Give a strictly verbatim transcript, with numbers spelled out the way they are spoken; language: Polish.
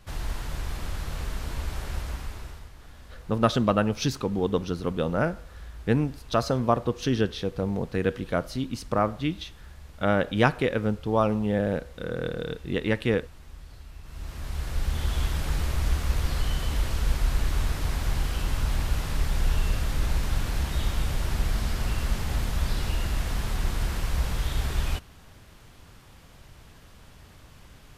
No w naszym badaniu wszystko było dobrze zrobione, więc czasem warto przyjrzeć się temu, tej replikacji i sprawdzić, jakie ewentualnie, jakie